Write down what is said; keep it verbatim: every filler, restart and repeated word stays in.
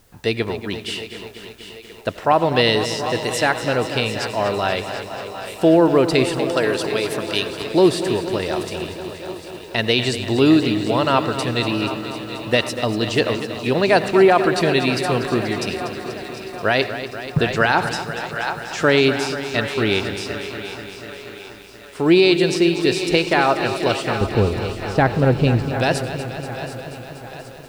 big of a reach. The problem is that the Sacramento Kings are like four rotational players away from being close to a playoff team, and they just blew the one opportunity that's a legit. You only got three opportunities to improve your team, right? The draft, trades, and free agency. Free agency, just take out and flush down the toilet. Sacramento Kings best